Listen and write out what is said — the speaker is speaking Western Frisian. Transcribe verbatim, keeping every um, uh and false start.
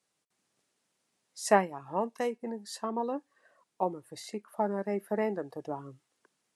Sy ha hantekeningen sammele om in fersyk foar in referindum te dwaan.